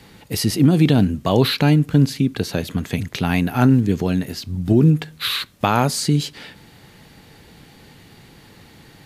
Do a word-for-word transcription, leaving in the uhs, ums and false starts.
Es ist immer wieder ein Bausteinprinzip, das heißt, man fängt klein an, wir wollen es bunt, spaßig,